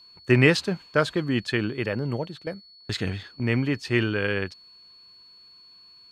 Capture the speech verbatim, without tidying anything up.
Det næste, der skal vi til et andet nordisk land. Det skal vi. Nemlig til... Øh,